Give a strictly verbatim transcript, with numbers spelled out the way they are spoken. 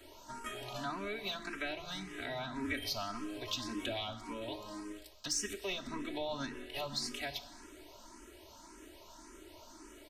No, you're not going to battle me? Alright, we'll get some, which is a dive ball. Specifically a Pokeball that helps catch